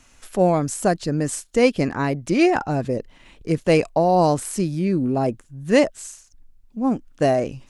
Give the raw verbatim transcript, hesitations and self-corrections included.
form such a mistaken idea of it if they all see you like this, won't they?